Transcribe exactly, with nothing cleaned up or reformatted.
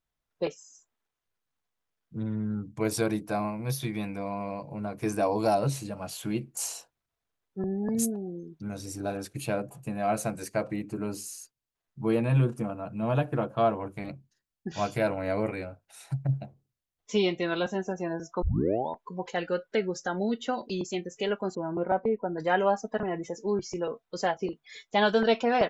Pues, Mm, pues ahorita me estoy viendo una que es de abogados, se llama Suits. Es- mm, No sé si la has escuchado, tiene bastantes capítulos. Voy en el último, no, no me la quiero acabar porque va a quedar muy aburrido. sí, entiendo las sensaciones. Es como, como que algo te gusta mucho y sientes que lo consumes muy rápido y cuando ya lo vas a terminar dices, uy, si lo, o sea, sí, ya no tendré que ver.